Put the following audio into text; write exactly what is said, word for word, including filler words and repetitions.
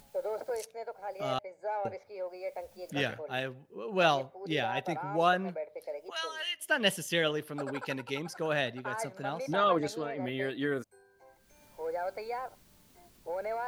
तो दोस्तों इसने तो खा लिया uh, पिज्जा और इसकी हो गई है टंकी एकदम yeah, I, well, yeah, I think one. Well, it's not necessarily from the weekend of games. Go ahead. You got something else? No, just want. I mean, you're you're. हो जाओ तैयार. होने वाला